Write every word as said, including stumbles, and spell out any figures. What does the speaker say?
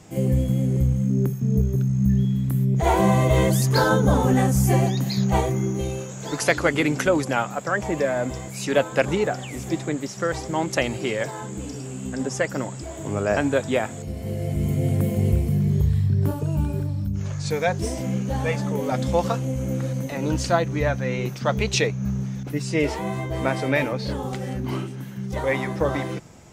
Looks like we're getting close now. Apparently the Ciudad Perdida is between this first mountain here and the second one. On the left. And the, yeah. So that's a place called La Troja, and inside we have a trapiche. This is más o menos where you probably